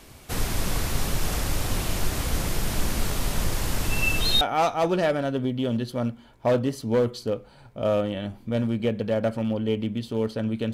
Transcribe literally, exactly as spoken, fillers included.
I, I will have another video on this one, how this works uh, uh, you know, when we get the data from OnlyADB source and we can